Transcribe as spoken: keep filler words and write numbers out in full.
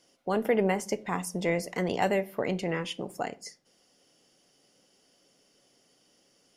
one for domestic passengers and the other for international flights.